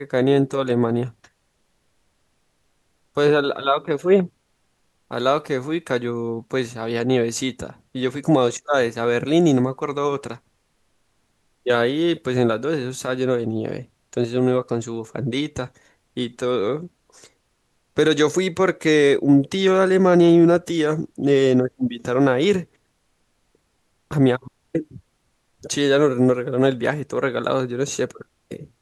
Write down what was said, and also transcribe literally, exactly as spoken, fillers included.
que caen en toda Alemania. Pues al, al lado que fui, al lado que fui cayó, pues había nievecita. Y yo fui como a dos ciudades, a Berlín y no me acuerdo otra. Y ahí, pues en las dos, eso estaba lleno de nieve. Entonces uno iba con su bufandita y todo. Pero yo fui porque un tío de Alemania y una tía eh, nos invitaron a ir a mi. Sí, ella nos, nos regalaron el viaje, todo regalado, yo no sé por qué.